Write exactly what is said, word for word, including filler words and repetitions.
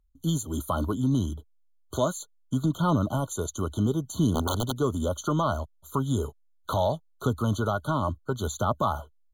easily find what you need. Plus, you can count on access to a committed team ready to go the extra mile for you. Call, click Grainger dot com, or just stop by.